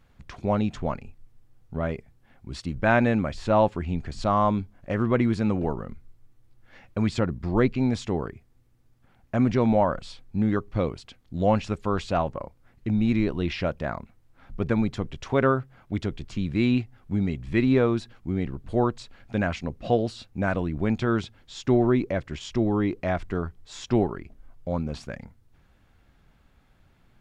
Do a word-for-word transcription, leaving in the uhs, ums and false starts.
twenty twenty, right? It was Steve Bannon, myself, Raheem Kassam. Everybody was in the war room. And we started breaking the story. Emma Jo Morris, New York Post, launched the first salvo, immediately shut down. But then we took to Twitter, we took to T V, we made videos, we made reports, the National Pulse, Natalie Winters, story after story after story on this thing.